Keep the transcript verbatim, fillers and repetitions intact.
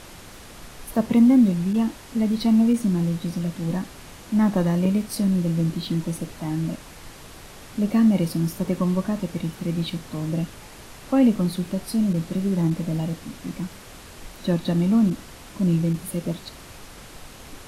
Sta prendendo il via la diciannovesima legislatura, nata dalle elezioni del venticinque settembre. Le Camere sono state convocate per il tredici ottobre, poi le consultazioni del Presidente della Repubblica, Giorgia Meloni con il ventisei per cento.